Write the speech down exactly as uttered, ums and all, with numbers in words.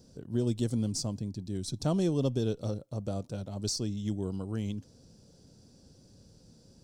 really giving them something to do. So tell me a little bit uh, about that. Obviously, you were a Marine.